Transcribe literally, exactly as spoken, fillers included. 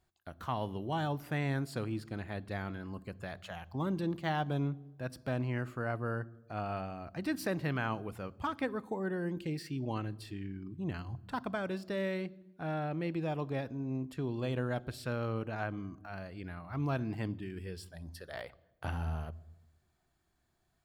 a Call of the Wild fan, so he's going to head down and look at that Jack London cabin that's been here forever. Uh, I did send him out with a pocket recorder in case he wanted to, you know, talk about his day. Uh, maybe that'll get into a later episode. I'm, uh, you know, I'm letting him do his thing today. Uh,